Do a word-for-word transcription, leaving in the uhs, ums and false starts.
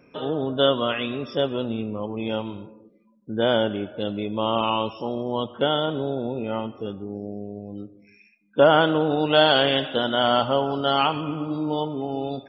داود وعيسى بن مريم ذلك بما عصوا وكانوا يعتدون كانوا لا يتناهون عن منكر